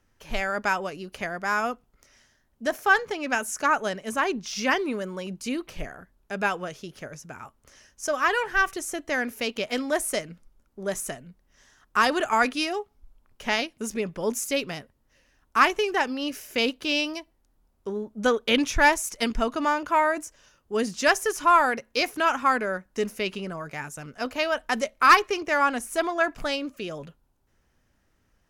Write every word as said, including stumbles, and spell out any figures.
care about what you care about. The fun thing about Scotland is I genuinely do care about what he cares about. So I don't have to sit there and fake it. And listen, listen, I would argue, okay, this would be a bold statement. I think that me faking the interest in Pokemon cards was just as hard, if not harder, than faking an orgasm. Okay, what I think they're on a similar playing field.